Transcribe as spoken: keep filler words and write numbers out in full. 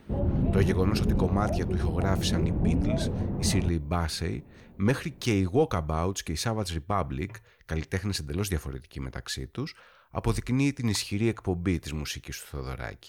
Το γεγονός ότι κομμάτια του ηχογράφησαν οι Beatles, η Shirley Bassey, μέχρι και οι Walkabouts και η Savage Republic, καλλιτέχνες εντελώς διαφορετικοί μεταξύ τους, αποδεικνύει την ισχυρή εκπομπή της μουσικής του Θεοδωράκη.